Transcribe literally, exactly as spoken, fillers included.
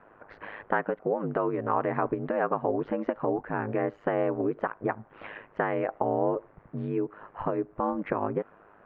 但係佢估唔到，原來我哋後邊都有個好清晰、好強嘅社會責任，就係我要去幫助一